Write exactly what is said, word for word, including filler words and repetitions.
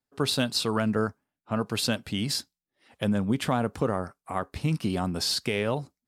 percent surrender, one hundred percent peace. And then we try to put our, our pinky on the scale